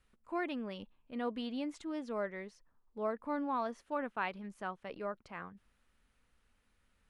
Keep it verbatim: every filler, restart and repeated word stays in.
Accordingly, in obedience to his orders, Lord Cornwallis fortified himself at Yorktown.